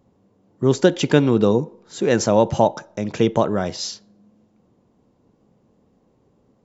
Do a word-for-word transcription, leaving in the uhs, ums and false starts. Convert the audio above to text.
Roasted Chicken Noodle Sweet and Sour Pork and Claypot Rice